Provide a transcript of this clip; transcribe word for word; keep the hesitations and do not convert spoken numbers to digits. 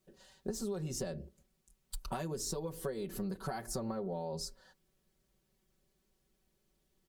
This is what he said. I was so afraid from the cracks on my walls.